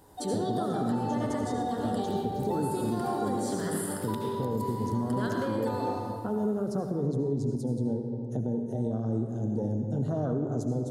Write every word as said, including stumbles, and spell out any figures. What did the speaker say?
じゅうにとうのカピバラたちのために温泉がオープンします。南米の And then I'm going to talk about his worries and concerns about, about A I and, um, and how, as multiple